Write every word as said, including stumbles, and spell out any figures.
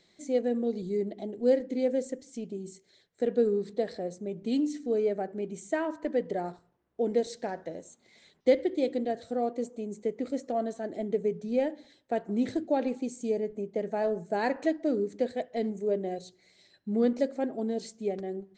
sewe miljoen in oordrewe subsidies vir behoeftiges met diensfooie wat met dieselfde bedrag onderskat is. Dit beteken dat gratis dienste toegestaan is aan individue wat nie gekwalifiseer het nie, terwyl werklik behoeftige inwoners moontlik van ondersteuning